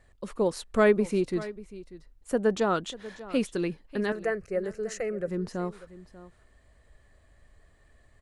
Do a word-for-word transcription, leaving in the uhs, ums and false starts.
Of course, pray be seated, said the judge, hastily, and evidently a little ashamed of himself.